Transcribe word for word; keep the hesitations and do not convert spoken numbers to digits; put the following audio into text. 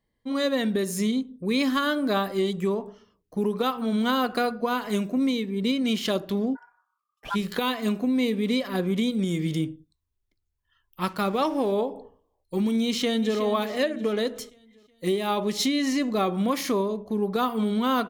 Omwebembezi w'eihanga eryo kuruga omu mwaka gwa enkumi ibiri n'ishatu kuhika enkumi ibiri abiri n'ibiri. Akabaho omu ishengyero wa Eldoret eya bukiizi bwa bumosho kuruga omu mwaka